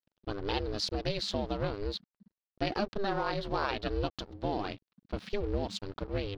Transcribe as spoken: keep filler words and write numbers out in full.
When the men in the smithy saw the runes, they opened their eyes wide and looked at the boy, for few Norsemen could read.